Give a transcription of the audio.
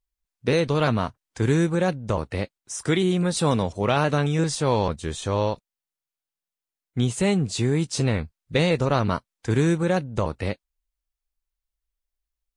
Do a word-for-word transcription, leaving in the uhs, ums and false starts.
米ドラマ、トゥルーブラッドで、スクリーム賞のホラー男優賞を受賞。にせんじゅういちねん、米ドラマ、トゥルーブラッドで、